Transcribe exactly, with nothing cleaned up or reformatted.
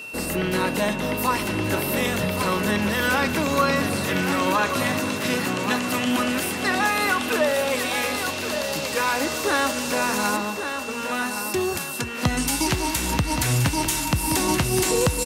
And I can't fight the fear coming in like the waves. You know I can't hear nothing when the stereo plays. You got it found out.